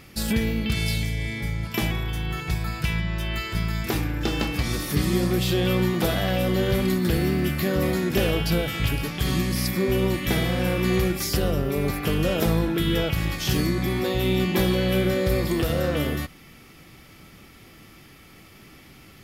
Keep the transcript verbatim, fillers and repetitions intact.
Streets, from the Feversham Valley, Mekong Delta to the peaceful pinewoods of Colombia, shooting a bullet of love.